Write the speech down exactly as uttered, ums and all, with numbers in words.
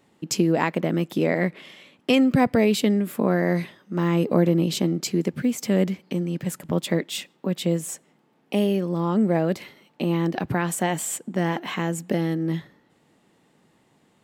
twenty-two academic year in preparation for my ordination to the priesthood in the Episcopal Church, which is a long road and a process that has been